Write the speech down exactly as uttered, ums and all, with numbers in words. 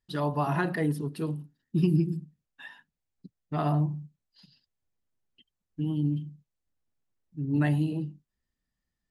जाओ बाहर कहीं सोचो। हाँ। हम्म, नहीं।